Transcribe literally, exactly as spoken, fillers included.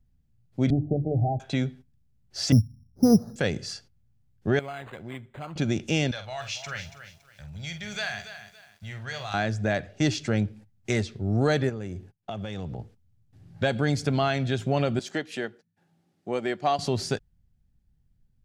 We just simply have to see His face. Realize that we've come to the end of our strength. And when you do that, you realize that His strength is readily available. That brings to mind just one of the scripture where the apostle said,